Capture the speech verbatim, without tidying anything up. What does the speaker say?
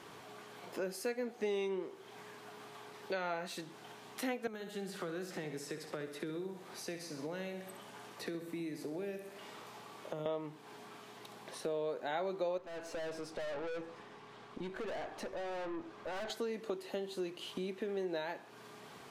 The second thing, uh, I should tank dimensions for this tank is six by two. Six is the length, two feet is the width. Um, so I would go with that size to start with. You could um, actually potentially keep him in that